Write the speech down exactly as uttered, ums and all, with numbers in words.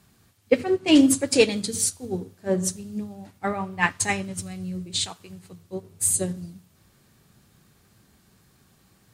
different things pertaining to school, because we know around that time is when you'll be shopping for books and